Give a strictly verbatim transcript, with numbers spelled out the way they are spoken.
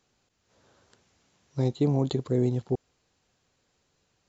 найти мультик про винни пуха